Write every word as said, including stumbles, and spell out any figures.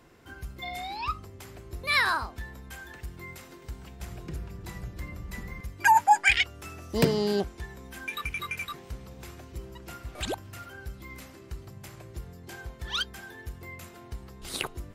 No! Mm.